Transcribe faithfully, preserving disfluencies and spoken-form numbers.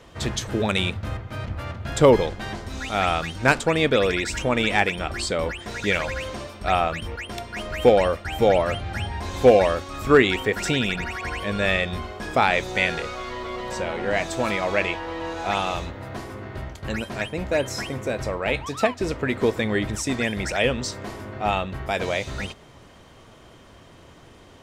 to twenty total. Um, not twenty abilities, twenty adding up. So, you know, um, four, four, four, three, fifteen, and then five bandit. So you're at twenty already. Um, and I think that's I think that's all right. Detect is a pretty cool thing where you can see the enemy's items. Um, by the way.